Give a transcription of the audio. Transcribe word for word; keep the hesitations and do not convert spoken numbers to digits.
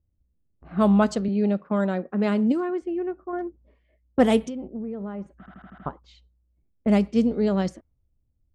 how much of a unicorn I, I mean, I knew I was a unicorn, but I didn't realize how much. And I didn't realize